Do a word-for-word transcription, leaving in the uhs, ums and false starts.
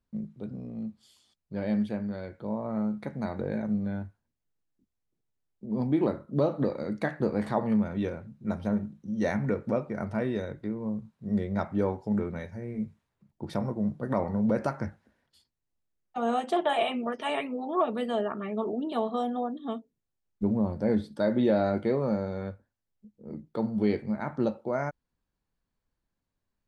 Ừm, tính giờ em xem là có cách nào để anh ờ, không biết là bớt được cắt được hay không, nhưng mà bây giờ làm sao giảm được bớt, thì anh thấy ờ, kiểu nghiện ngập vô con đường này, thấy cuộc sống nó cũng bắt đầu nó bế tắc rồi. Trời ơi, trước đây em có thấy anh uống rồi, bây giờ dạo này còn uống nhiều hơn luôn hả? Đúng rồi, tại tại bây giờ kiểu ờ, công việc nó áp lực quá,